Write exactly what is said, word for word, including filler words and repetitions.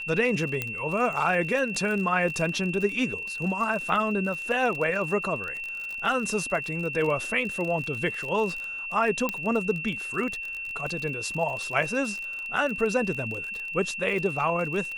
The danger being over, I again turned my attention to the eagles, whom I found in a fair way of recovery, and suspecting that they were faint for want of victuals, I took one of the beef fruit, cut it into small slices, and presented them with it, which they devoured with